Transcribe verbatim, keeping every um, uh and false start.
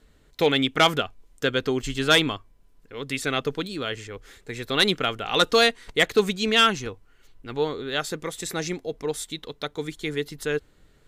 To není pravda. Tebe to určitě zajímá. Jo, ty se na to podíváš, že jo. Takže to není pravda. Ale to je, jak to vidím já, že jo. Nebo já se prostě snažím oprostit od takových těch věcí, co je